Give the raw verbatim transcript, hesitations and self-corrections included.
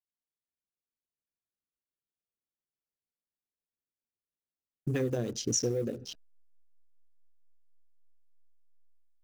Verdade, isso é verdade.